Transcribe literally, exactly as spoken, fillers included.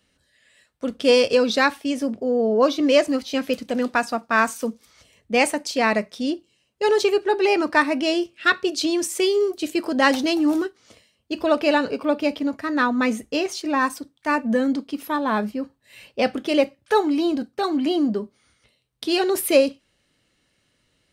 Porque eu já fiz o, o... Hoje mesmo eu tinha feito também o passo a passo dessa tiara aqui. Eu não tive problema, eu carreguei rapidinho, sem dificuldade nenhuma. E coloquei, lá, eu coloquei aqui no canal. Mas este laço tá dando o que falar, viu? É porque ele é tão lindo, tão lindo, que eu não sei.